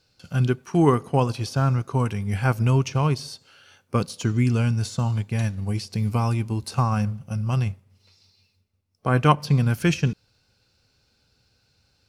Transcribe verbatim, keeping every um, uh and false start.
and a poor quality sound recording, you have no choice but to relearn the song again, wasting valuable time and money. By adopting an efficient